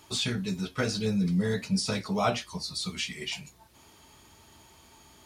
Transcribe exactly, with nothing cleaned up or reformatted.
He served as the president of the American Psychological Association.